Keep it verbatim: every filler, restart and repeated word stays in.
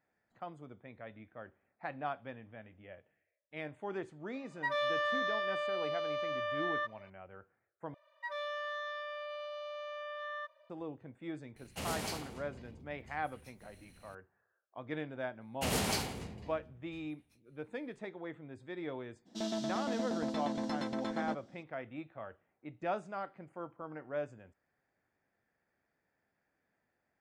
comes with a pink I D card had not been invented yet. And for this reason, the two don't necessarily have anything to do with one another. From it's a little confusing because Thai permanent residents may have a pink I D card. I'll get into that in a moment. But the, the thing to take away from this video is non-immigrants oftentimes will have a pink I D card. It does not confer permanent residence.